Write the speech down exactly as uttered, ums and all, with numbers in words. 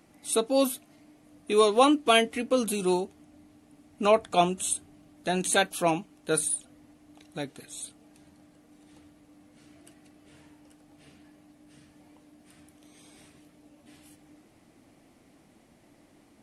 Suppose your one point zero zero zero note comes, then set from this like this.